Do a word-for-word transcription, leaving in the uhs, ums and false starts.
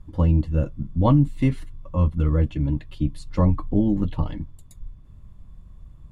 complained that one-fifth of the regiment keeps drunk all the time.